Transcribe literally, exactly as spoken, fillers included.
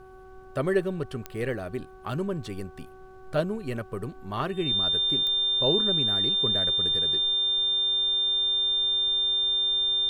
தமிழகம் மற்றும் கேரளாவில் அனுமன் ஜெயந்தி தனு எனப்படும் மார்கழி மாதத்தில் பௌர்ணமி நாளில் கொண்டாடப்படுகிறது.